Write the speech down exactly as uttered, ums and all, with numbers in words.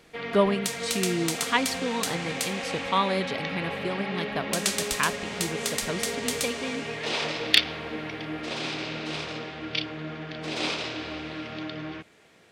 going to high school and then into college and kind of feeling like that wasn't the path that he was supposed to be taking.